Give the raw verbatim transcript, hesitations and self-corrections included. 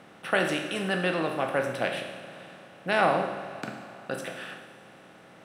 Prezi in the middle of my presentation. Now, let's go.